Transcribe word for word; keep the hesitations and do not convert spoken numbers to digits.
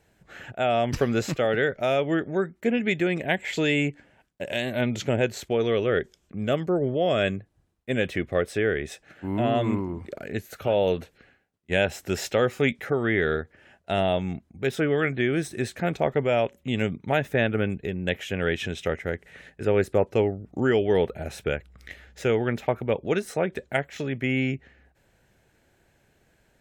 um, from this starter. Uh, we're we're going to be doing actually, and I'm just going to head spoiler alert, number one in a two-part series. Um, it's called, yes, the Starfleet Career. Um, basically what we're going to do is, is kind of talk about, you know, my fandom in, in Next Generation of Star Trek is always about the real world aspect. So we're going to talk about what it's like to actually be